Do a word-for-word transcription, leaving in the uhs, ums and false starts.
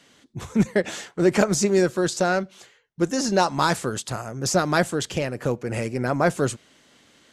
when, when they come and see me the first time. But this is not my first time. It's not my first can of Copenhagen, not my first